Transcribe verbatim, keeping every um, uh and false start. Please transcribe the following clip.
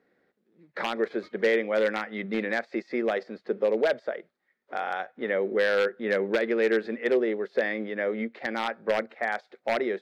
Congress was debating whether or not you'd need an F C C license to build a website. Uh, you know, where, you know, regulators in Italy were saying, you know, you cannot broadcast audio